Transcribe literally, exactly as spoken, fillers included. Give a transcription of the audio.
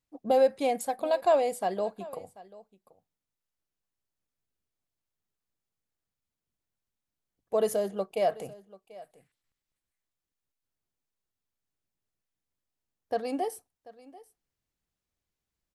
Bebé, piensa con la cabeza, lógico. Por eso desbloquéate. ¿Te rindes?